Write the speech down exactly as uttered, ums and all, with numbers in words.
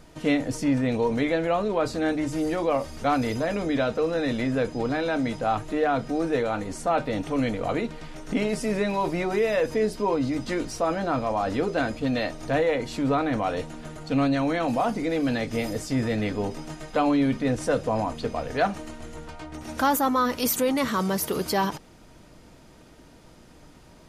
ခင်အစီအစဉ်ကိုအမေရိကန်ပြည်ထောင်စုဝါရှင်တန် ဒီ စီ မြို့ကနေလိုင်းနိုမီတာသုံး၄၉လိုင်းလက်မီတာ၁၉၀ကနေစတင်ထုတ်လွှင့်နေပါပြီ။ဒီအစီအစဉ်ကို ဗွီအိုအေ ရဲ့ Facebook YouTube စာမျက်နှာကပါရုပ်သံအဖြစ်နဲ့တိုက်ရိုက်ရှုစားနိုင်ပါတယ်။ကျွန်တော်ညံဝင်းအောင်ပါဒီကနေ့မနက်ခင်းအစီအစဉ်တွေကိုတာဝန်ယူတင်ဆက်သွားမှာဖြစ်ပါတယ်ဗျာ။ဂါဇာမှာအစ္စရေးနဲ့ဟာမတ်စ်တို့အကြား